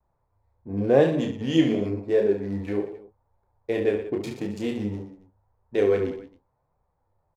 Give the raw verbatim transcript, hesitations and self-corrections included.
nanndi bii mum yaɗa ɗiijo e nder kutite jeeɗiɗi ɗe waɗi.